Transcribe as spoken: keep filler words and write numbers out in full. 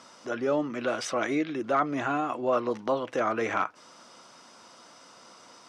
اليوم إلى إسرائيل لدعمها وللضغط عليها.